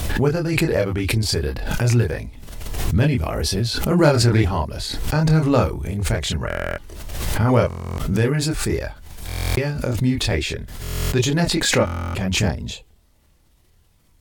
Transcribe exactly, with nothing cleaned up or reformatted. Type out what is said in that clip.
whether they could ever be considered as living. Many viruses are relatively harmless and have low infection rate. However, there is a fear, fear of mutation. The genetic structure can change.